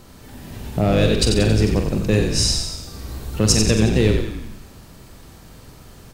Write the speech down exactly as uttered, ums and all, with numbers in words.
haber hecho viajes importantes recientemente. Yo